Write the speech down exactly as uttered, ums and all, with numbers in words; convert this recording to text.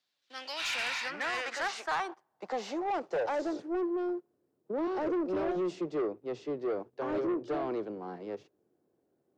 Dan go church. Dan no, because I, because you want this. I don't want no. What? I don't care. No, yes, you do. Yes, you do. Don't I even don't, don't even lie. Yes.